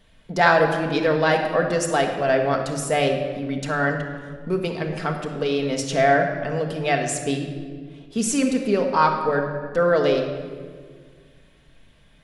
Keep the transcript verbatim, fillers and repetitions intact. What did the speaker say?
Doubt if you'd either like or dislike what I want to say, he returned, moving uncomfortably in his chair and looking at his feet. He seemed to feel awkward, thoroughly